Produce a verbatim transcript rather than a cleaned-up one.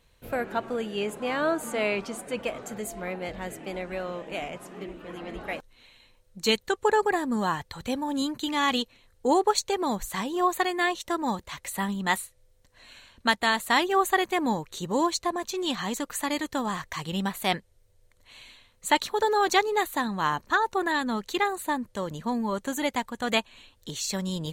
For a couple of years now, so just to get to this moment has been a real, yeah, it's been really, really great. ジェットプログラムはとても人気があり、応募しても採用されない人もたくさんいます。また採用されても希望した町に配属されるとは限りません。先ほどのジャニナさんはパートナーのキランさんと日本を訪れたことで一緒に日